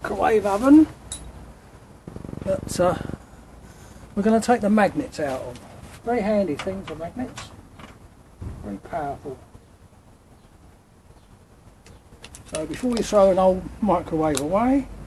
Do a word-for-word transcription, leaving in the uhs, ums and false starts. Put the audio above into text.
microwave oven that uh, we're going to take the magnets out of. Very handy things, the magnets. Very powerful. So before you throw an old microwave away,